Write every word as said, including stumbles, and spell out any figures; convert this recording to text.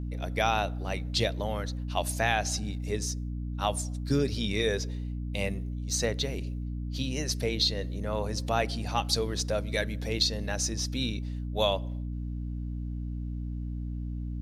a guy like Jet Lawrence, how fast he his how good he is. And you said, Jay, he is patient. You know, his bike, he hops over stuff. You got to be patient. That's his speed. Well,